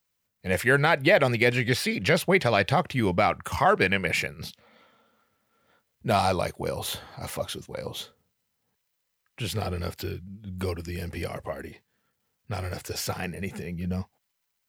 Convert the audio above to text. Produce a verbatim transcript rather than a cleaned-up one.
And if you're not yet on the edge of your seat, just wait till I talk to you about carbon emissions. No, I like whales. I fucks with whales. Just not enough to go to the N P R party. Not enough to sign anything, you know?